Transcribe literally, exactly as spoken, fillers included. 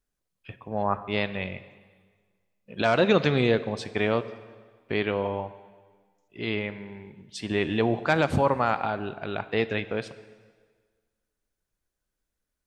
Es como más bien... eh, la verdad que no tengo idea de cómo se creó, pero em, si le, le buscas la forma al- a las letras y todo eso,